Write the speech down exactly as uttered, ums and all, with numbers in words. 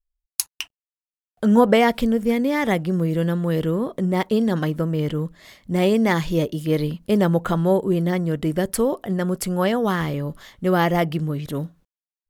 Ng'ombe ya kĩnuthia nĩ ya rangi mũirũ na mwerũ na ĩna maitho merũ na ĩna hĩa igĩrĩ. Ĩna mũkamo wĩna nyondo ithatũ na mũting'oe wayo nĩ wa rangi mũirũ.